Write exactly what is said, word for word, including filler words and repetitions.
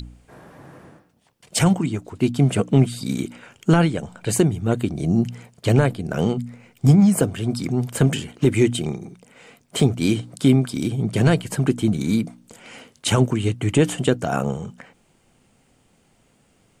장구리의 구대 김정은이 라리양 레스미마게닌 야나기낭 닌니점 링기 참지 레뷰징 팅디 김기 야나기 참지티니 장구리의 뒤제 천자당